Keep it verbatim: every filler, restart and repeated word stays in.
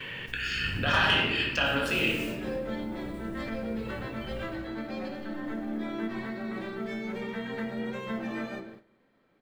ได้จัดมาสิ